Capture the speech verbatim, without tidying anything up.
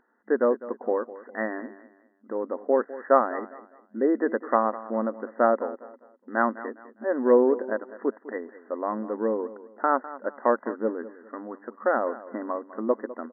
spit out the corpse, and, though the horse shied, laid it across one of the saddles, mounted, and rode at a foot pace along the road, past a Tartar village from which a crowd came out to look at them.